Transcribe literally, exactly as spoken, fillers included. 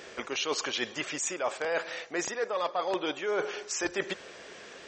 quelque chose que j'ai difficile à faire, mais il est dans la parole de Dieu, cet épisode